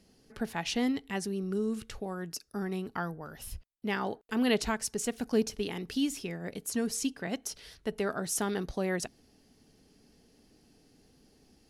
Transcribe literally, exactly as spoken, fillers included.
profession as we move towards earning our worth. Now, I'm going to talk specifically to the N Ps here. It's no secret that there are some employers